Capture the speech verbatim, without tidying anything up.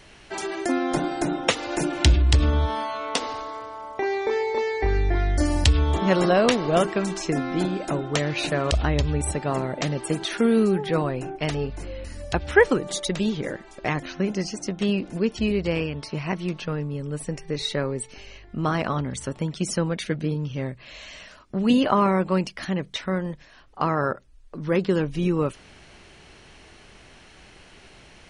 Hello, welcome to The Aware Show. I am Lisa Garr, and it's a true joy and a, a privilege to be here, actually, to just to be with you today and to have you join me and listen to this show is my honor. So thank you so much for being here. We are going to kind of turn our regular view of